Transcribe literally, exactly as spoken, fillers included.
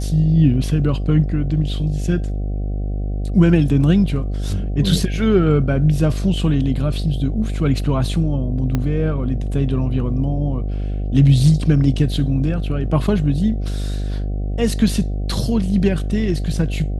City, Cyberpunk deux mille soixante-dix-sept, ou même Elden Ring, tu vois. Et ouais. tous ces jeux euh, bah, mis à fond sur les, les graphismes de ouf, tu vois, l'exploration en monde ouvert, les détails de l'environnement, euh, les musiques, même les quêtes secondaires, tu vois. Et parfois, je me dis, est-ce que c'est trop de liberté ? Est-ce que ça tue